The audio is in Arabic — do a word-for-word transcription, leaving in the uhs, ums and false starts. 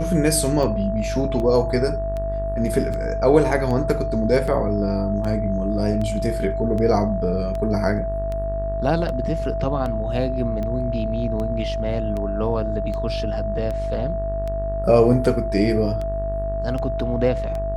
شوف الناس هما بي- بيشوطوا بقى وكده. يعني في ال- اول حاجه، هو انت كنت مدافع ولا مهاجم، ولا هي مش بتفرق كله بيلعب آه، كل حاجه؟ لا لا، بتفرق طبعا، مهاجم من وينج يمين وينج شمال، واللي هو اللي بيخش الهداف، فاهم. اه، وانت كنت ايه بقى؟ انا كنت مدافع.